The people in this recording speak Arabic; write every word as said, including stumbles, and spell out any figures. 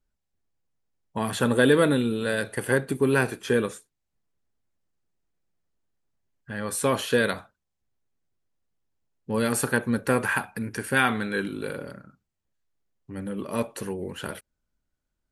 وعشان غالبا الكافيهات دي كلها هتتشال اصلا. هيوسعوا الشارع. وهي اصلا كانت متاخده حق انتفاع من ال من القطر ومش عارف.